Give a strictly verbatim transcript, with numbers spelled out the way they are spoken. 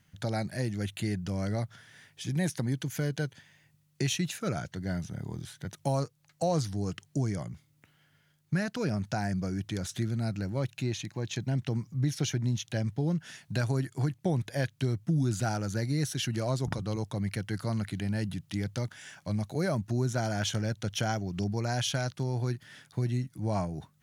talán egy vagy két dalra, és így néztem a YouTube felületet, és így fölállt a Guns N' Roses. Tehát az volt olyan. Mert olyan time-ba üti a Steven Adler, vagy késik, vagy se, nem tudom, biztos, hogy nincs tempón, de hogy, hogy pont ettől pulzál az egész, és ugye azok a dalok, amiket ők annak idején együtt írtak, annak olyan pulzálása lett a csávó dobolásától, hogy, hogy így wow.